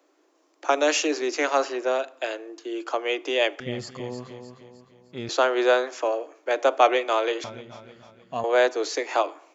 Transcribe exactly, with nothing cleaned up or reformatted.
Partnerships between hospitals and the community and preschool is one reason for better public knowledge on where to seek help.